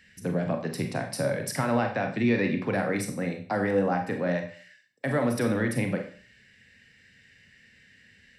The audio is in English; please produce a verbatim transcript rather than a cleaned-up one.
the rev up the tic-tac-toe. It's kind of like that video that you put out recently. I really liked it where everyone was doing the routine, but